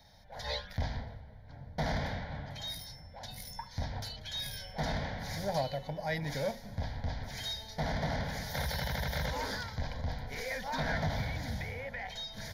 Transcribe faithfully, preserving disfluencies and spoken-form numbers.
Oha, da kommen einige.